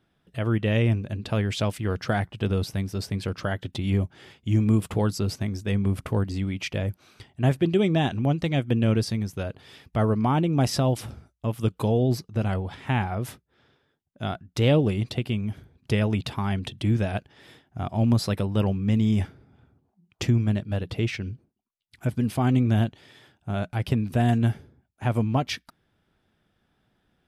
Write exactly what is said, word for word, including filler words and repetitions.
every day and, and tell yourself you're attracted to those things. Those things are attracted to you. You move towards those things. They move towards you each day. And I've been doing that. And one thing I've been noticing is that by reminding myself of the goals that I have uh, daily, taking daily time to do that, uh, almost like a little mini two-minute meditation, I've been finding that uh, I can then have a much